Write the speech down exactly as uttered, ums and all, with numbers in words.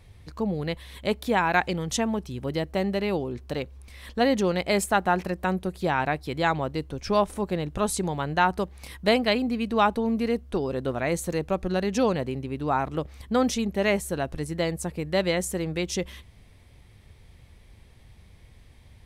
Il comune è chiara e non c'è motivo di attendere oltre. La Regione è stata altrettanto chiara. Chiediamo, ha detto Ciuoffo, che nel prossimo mandato venga individuato un direttore. Dovrà essere proprio la Regione ad individuarlo. Non ci interessa la presidenza, che deve essere invece